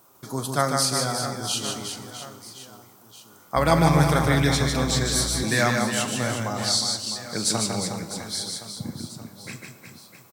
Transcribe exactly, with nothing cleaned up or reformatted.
Circunstancia de su vida. Abramos nuestras Biblias entonces y leamos una vez más el Salmo veintitrés.